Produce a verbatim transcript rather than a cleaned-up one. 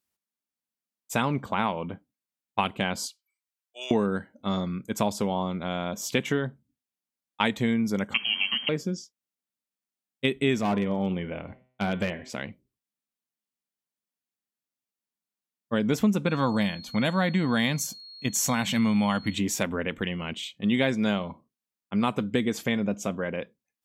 SoundCloud podcasts, or um, it's also on uh, Stitcher, iTunes, and a couple of places. It is audio only though. Uh, there, sorry. All right, this one's a bit of a rant. Whenever I do rants, it's slash MMORPG subreddit pretty much, and you guys know I'm not the biggest fan of that subreddit.